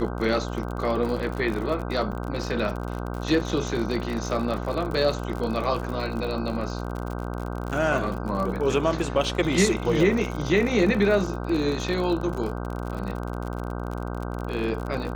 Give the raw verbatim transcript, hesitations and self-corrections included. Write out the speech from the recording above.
yok. Beyaz Türk kavramı epeydir var. Ya mesela Jet Sosyete'deki insanlar falan beyaz Türk. Onlar halkın halinden anlamaz. He, o zaman biz başka bir isim koyalım. Yeni yeni yeni biraz e, şey oldu bu. Hani e, hani